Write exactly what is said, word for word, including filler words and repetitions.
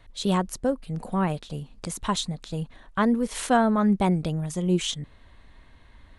She had spoken quietly, dispassionately, and with firm, unbending resolution.